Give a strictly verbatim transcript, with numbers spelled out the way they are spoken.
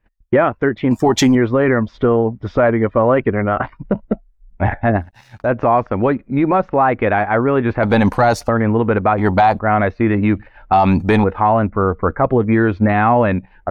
yeah, thirteen, fourteen years later, I'm still deciding if I like it or not. That's awesome. Well, you must like it. I, I really just have been impressed learning a little bit about your background. I see that you've um, been with Holland for, for a couple of years now and